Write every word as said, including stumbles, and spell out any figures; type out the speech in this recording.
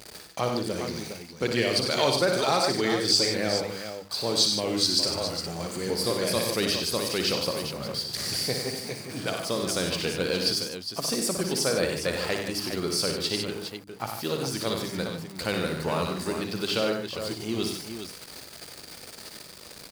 Only vaguely. But yeah, I was about, I was about to ask you where you've seen how close Moe's is to home. Like well, it's not, it's not three. It's not three shops up from Moe's. No, it's not on the same street. But it was just. It was just I've seen some people say they they hate this because it's so cheap. But I feel like this is the kind of thing that Conan O'Brien would have written into the show. Like he was. He was.